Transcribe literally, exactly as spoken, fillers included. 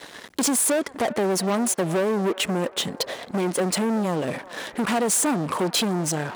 It is said that there was once a very rich merchant named Antoniello, who had a son called Cienzo.